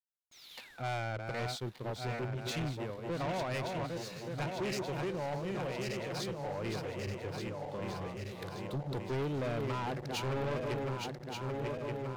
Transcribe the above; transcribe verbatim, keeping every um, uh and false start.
Uh, presso il proprio domicilio, però ecco, da questo fenomeno è emerso poi tutto quel marcio